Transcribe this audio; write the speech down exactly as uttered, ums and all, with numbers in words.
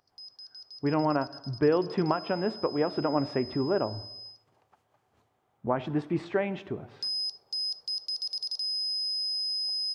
We don't want to build too much on this, but we also don't want to say too little. Why should this be strange to us?